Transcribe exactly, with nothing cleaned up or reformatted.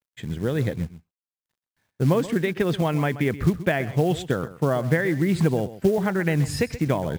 It's really hitting. The most ridiculous one might be a poop bag holster for a very reasonable four hundred sixty dollars.